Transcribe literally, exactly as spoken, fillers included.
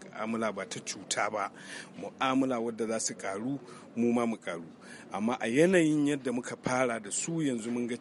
mu'amala ba ta cuta ba, mu'amala wadda za su karu mu ma mu karu. Amma a yanayin yadda muka fara da su yanzu mun ga